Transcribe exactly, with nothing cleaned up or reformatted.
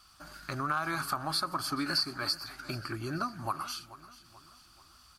en un área famosa por su vida silvestre, incluyendo monos.